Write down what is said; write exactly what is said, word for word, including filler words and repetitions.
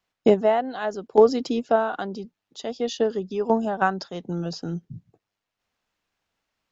Wir werden also positiver an die tschechische Regierung herantreten müssen.